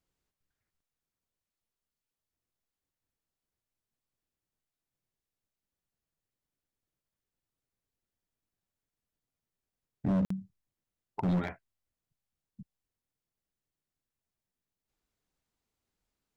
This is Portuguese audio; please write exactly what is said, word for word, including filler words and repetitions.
Hum, como é?